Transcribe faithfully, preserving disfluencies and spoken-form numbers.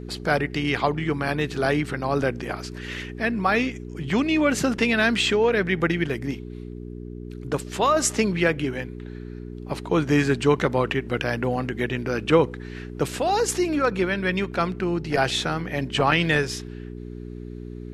prosperity, how do you manage life and all that they ask. And my universal thing, and I'm sure everybody will agree, the first thing we are given, of course there is a joke about it, but I don't want to get into a joke. The first thing you are given when you come to the ashram and join as